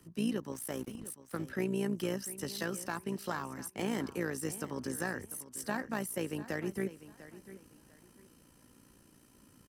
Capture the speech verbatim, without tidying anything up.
Beatable savings. From premium gifts to show-stopping flowers and irresistible desserts. Start by saving thirty-three.